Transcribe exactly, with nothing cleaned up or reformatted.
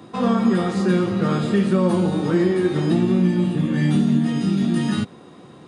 Love yourself, 'cause she's always a woman to me.